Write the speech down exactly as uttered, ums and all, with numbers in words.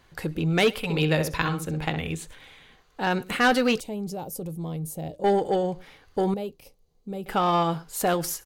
could be making me those pounds and pennies. Um, how do we change that sort of mindset, or or or make make ourselves